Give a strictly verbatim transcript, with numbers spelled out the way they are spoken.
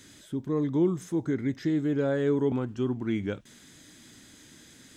Sopra il golfo che riceve da Euro maggior briga.